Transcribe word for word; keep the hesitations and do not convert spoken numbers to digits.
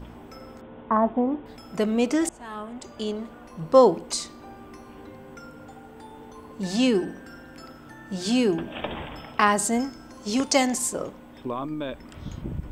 as in the middle sound in boat. U, U, as in utensil.